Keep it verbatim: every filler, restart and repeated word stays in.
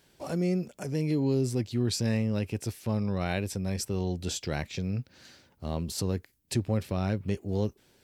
I mean, I think it was like you were saying, like it's a fun ride. It's a nice little distraction. Um, so like two point five, may- will